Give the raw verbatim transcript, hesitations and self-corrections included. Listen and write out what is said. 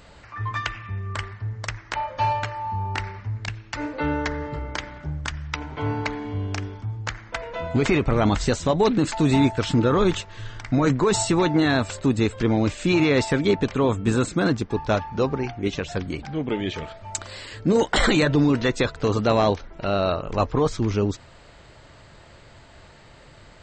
В эфире программа «Все свободны», в студии Виктор Шендерович. Мой гость сегодня в студии в прямом эфире Сергей Петров, бизнесмен и депутат. Добрый вечер, Сергей. Добрый вечер. Ну, я думаю, для тех, кто задавал э, вопросы, уже успел.